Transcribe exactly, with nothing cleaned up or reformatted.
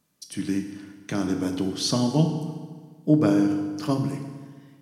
Intitulé « Quand les bateaux s'en vont », Aubert Tremblay.